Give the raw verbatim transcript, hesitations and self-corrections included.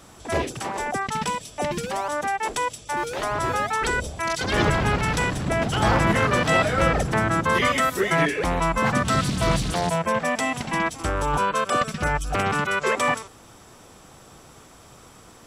Defeated.